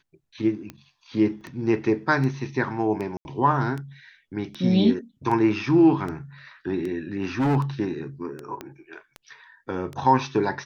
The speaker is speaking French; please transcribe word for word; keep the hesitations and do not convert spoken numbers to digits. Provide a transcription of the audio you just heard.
qui, qui est- n'étaient pas nécessairement au même endroit, hein, mais qui, Oui, dans les jours, les, les jours qui, euh, euh, proches de l'accident,